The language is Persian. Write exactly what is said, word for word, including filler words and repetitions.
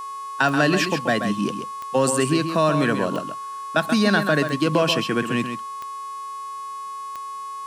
اولیش خب بدیهیه، بازدهی کار میره بالا. وقتی یه نفر دیگه باشه که بتونید